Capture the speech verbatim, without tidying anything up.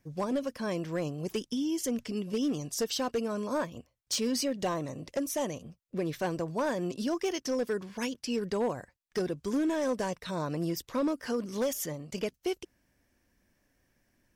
one-of-a-kind ring with the ease and convenience of shopping online. Choose your diamond and setting. When you find the one, you'll get it delivered right to your door. Go to Blue Nile dot com and use promo code LISTEN to get fifty